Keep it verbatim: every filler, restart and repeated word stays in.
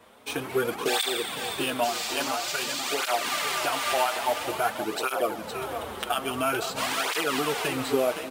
Where the, where the, the M I C will dump pipe off the back of the turbo. Um, you'll notice either little things like